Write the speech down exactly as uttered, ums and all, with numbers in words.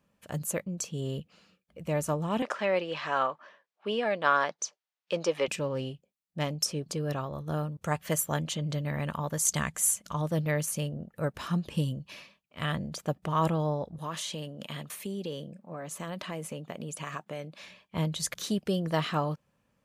uncertainty, there's a lot of clarity how we are not individually meant to do it all alone. Breakfast, lunch, and dinner, and all the snacks, all the nursing or pumping, and the bottle washing and feeding or sanitizing that needs to happen, and just keeping the house